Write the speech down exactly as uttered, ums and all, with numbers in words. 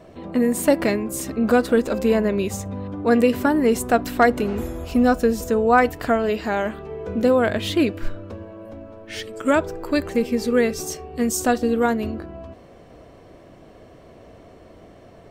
and in seconds got rid of the enemies. When they finally stopped fighting, he noticed the white curly hair. They were a sheep. She grabbed quickly his wrist and started running.